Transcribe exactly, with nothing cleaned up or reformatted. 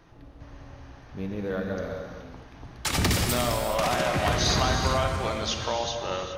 Me neither, I got a... No, I have my sniper rifle and this crossbow.